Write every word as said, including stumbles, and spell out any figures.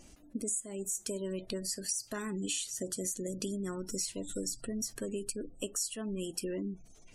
Besides derivatives of Spanish, such as Ladino, this refers principally to extramaduran.